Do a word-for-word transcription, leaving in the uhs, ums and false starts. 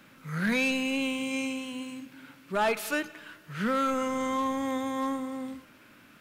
Green, right foot, room.